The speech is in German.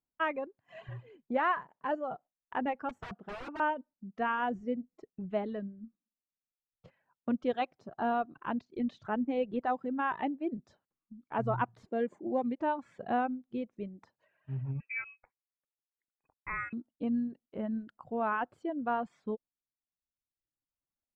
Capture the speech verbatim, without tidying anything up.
sagen. Ja, also an der Costa Brava, da sind Wellen. Und direkt ähm, an, in Strandnähe geht auch immer ein Wind. Also ab zwölf Uhr mittags ähm, geht Wind. Mhm. In, in Kroatien war es so,